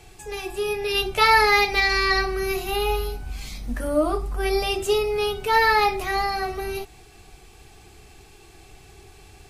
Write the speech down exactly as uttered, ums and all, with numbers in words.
जिनका नाम है गोकुल, जिनका धाम